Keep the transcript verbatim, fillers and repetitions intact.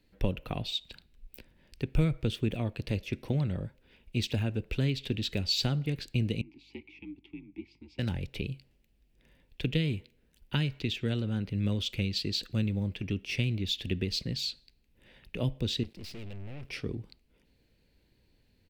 podcast. The purpose with Architecture Corner is to have a place to discuss subjects in the intersection between business and I T. Today, I T is relevant in most cases when you want to do changes to the business. The opposite is even more true.